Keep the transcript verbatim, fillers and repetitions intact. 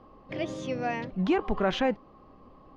Красивая. Герб украшает